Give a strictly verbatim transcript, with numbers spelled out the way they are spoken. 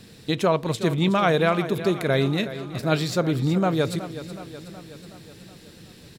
Niečo ale proste vníma aj realitu v tej krajine a snaží sa byť vnímavý a